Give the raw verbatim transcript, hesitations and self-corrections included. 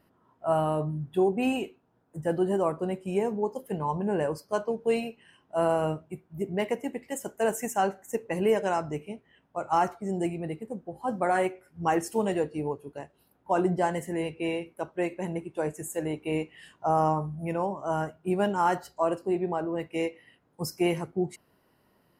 जो भी जद्दोजहद औरतों ने की है वो तो फिनोमिनल है, उसका तो कोई आ, मैं कहती हूँ पिछले सत्तर अस्सी साल से पहले अगर आप देखें और आज की ज़िंदगी में देखें तो बहुत बड़ा एक माइलस्टोन है जो अचीव हो चुका है। कॉलेज जाने से लेके, कपड़े पहनने की चॉइसेस से लेके, यू नो इवन आज औरत को ये भी मालूम है कि उसके हकूक़